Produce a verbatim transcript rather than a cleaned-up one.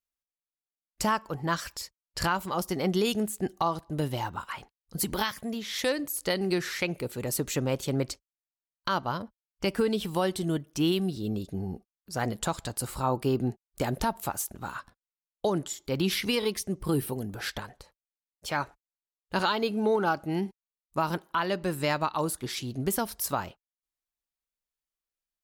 Tag und Nacht trafen aus den entlegensten Orten Bewerber ein, und sie brachten die schönsten Geschenke für das hübsche Mädchen mit. Aber der König wollte nur demjenigen seine Tochter zur Frau geben, der am tapfersten war und der die schwierigsten Prüfungen bestand. Tja, nach einigen Monaten waren alle Bewerber ausgeschieden, bis auf zwei.